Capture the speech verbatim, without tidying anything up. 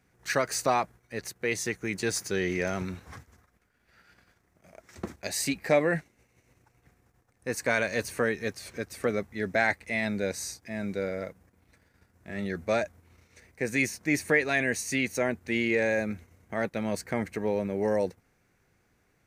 truck stop. It's basically just a um, a seat cover. It's got a, it's for it's it's for the your back and uh, and uh, and your butt, because these these Freightliner seats aren't the um, aren't the most comfortable in the world.